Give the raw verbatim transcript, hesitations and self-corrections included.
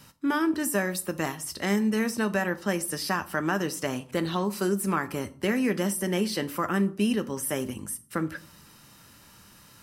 Mom deserves the best, and there's no better place to shop for Mother's Day than Whole Foods Market. They're your destination for unbeatable savings. From